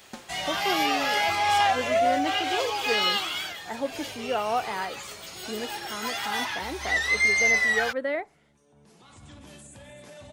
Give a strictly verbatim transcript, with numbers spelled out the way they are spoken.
hopefully we'll be doing this again soon. I hope to see you all at Phoenix Comic Con Fan Fest if you're going to be over there.